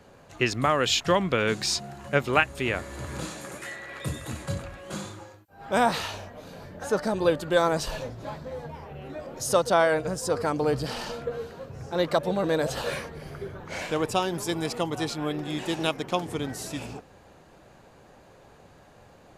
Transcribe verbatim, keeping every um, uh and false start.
is Maurus Strombergs of Latvia. Ah, still can't believe it, to be honest. So tired, I still can't believe it. I need a couple more minutes. There were times in this competition when you didn't have the confidence. You